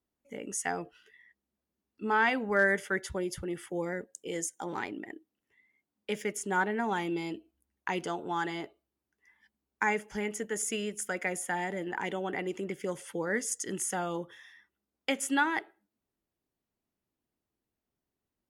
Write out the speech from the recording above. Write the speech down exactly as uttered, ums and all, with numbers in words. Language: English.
thing. So my word for twenty twenty-four is alignment. If it's not in alignment, I don't want it. I've planted the seeds, like I said, and I don't want anything to feel forced. And so it's not